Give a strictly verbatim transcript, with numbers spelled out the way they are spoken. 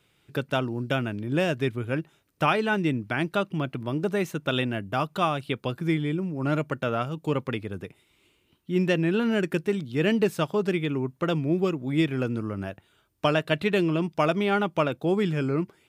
இயக்கத்தால் உண்டான நில அதிர்வுகள் தாய்லாந்தின் பேங்காக் மற்றும் வங்கதேச தலைநகர் டாக்கா ஆகிய பகுதிகளிலும் உணரப்பட்டதாக கூறப்படுகிறது. இந்த நிலநடுக்கத்தில் இரண்டு சகோதரிகள் உட்பட மூவர் உயிரிழந்துள்ளனர். பல கட்டிடங்களும் பழமையான பல கோவில்களும்